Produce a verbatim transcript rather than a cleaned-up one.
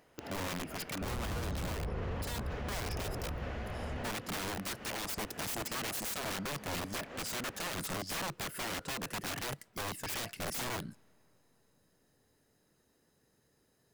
Det var min första månad i Göteborg. Årsskiftet. Och ett detta avsnitt presenteras i samarbete med Jeppe Södertörn som hjälper företaget att hitta rätt i försäkringsrollen.